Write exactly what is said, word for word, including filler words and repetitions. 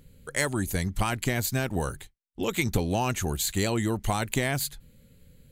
Everything Podcast Network. Looking to launch or scale your podcast?